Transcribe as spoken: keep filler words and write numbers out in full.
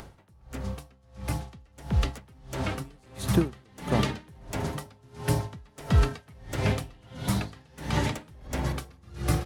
Stu.